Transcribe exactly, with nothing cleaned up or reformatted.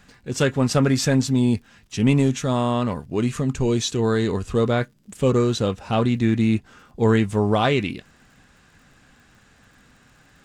It's like when somebody sends me Jimmy Neutron or Woody from Toy Story or throwback photos of Howdy Doody or a variety